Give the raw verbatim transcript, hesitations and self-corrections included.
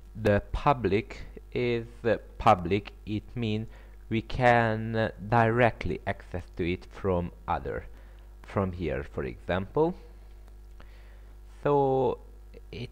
The public is uh, public. It means we can uh, directly access to it from other, from here, for example. So it